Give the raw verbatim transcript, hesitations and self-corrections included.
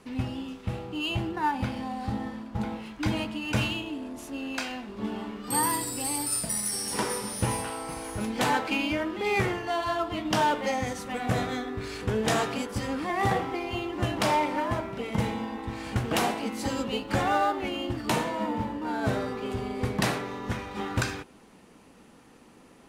me in my heart. Make it easier when life gets hard. I'm lucky I'm in love with my best friend. Lucky to have been where I have been. Lucky to be coming home.